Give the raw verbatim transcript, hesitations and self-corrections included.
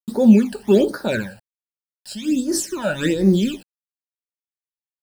ficou muito bom, cara. Que isso, mano. Eu,